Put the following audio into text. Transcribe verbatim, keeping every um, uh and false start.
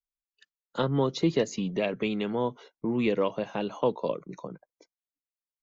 اما چه کسی در بین ما روی راه حلها کار میکند؟